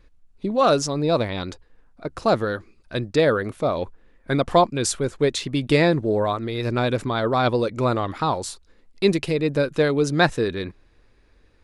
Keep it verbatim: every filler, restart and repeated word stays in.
He was, on the other hand, a clever and daring foe, and the promptness with which he began war on me the night of my arrival at Glenarm House indicated that there was method in